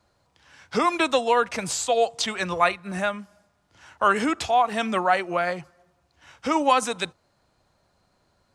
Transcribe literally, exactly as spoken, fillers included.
Whom did the Lord consult to enlighten him? Or who taught him the right way? Who was it that